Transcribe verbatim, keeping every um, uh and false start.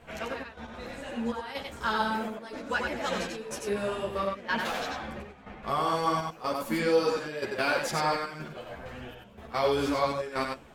What, um, like, what can help you to vote for that election? Um, I feel that at that time, I was only on